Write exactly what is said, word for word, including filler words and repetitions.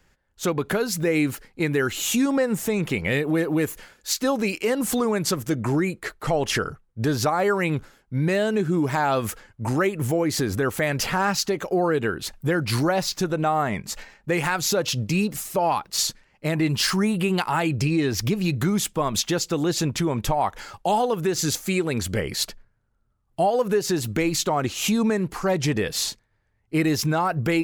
So because they've, in their human thinking, with, with still the influence of the Greek culture, desiring men who have great voices, they're fantastic orators, they're dressed to the nines, they have such deep thoughts and intriguing ideas, give you goosebumps just to listen to them talk. All of this is feelings-based. All of this is based on human prejudice. It is not based